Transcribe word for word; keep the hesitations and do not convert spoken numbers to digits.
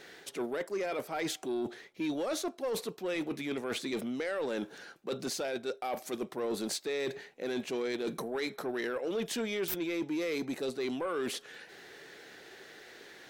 Directly out of high school, he was supposed to play with the University of Maryland, but decided to opt for the pros instead and enjoyed a great career. Only two years in the A B A because they merged.